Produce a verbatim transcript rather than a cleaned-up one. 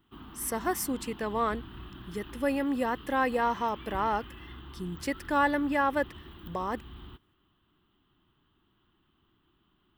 सः सूचितवान् यत् वयं यात्रायाः प्राक् किञ्चित्कालं यावत् बाध्